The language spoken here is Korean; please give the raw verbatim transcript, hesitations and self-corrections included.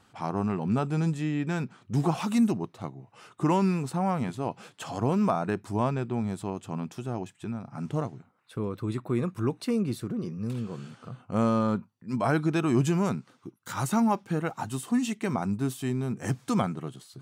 발언을 넘나드는지는 누가 확인도 못하고 그런 상황에서 저런 말에 부안해동해서 저는 투자하고 싶지는 않더라고요. 저 도지코인은 블록체인 기술은 있는 겁니까? 어, 말 그대로 요즘은 가상화폐를 아주 손쉽게 만들 수 있는 앱도 만들어졌어요.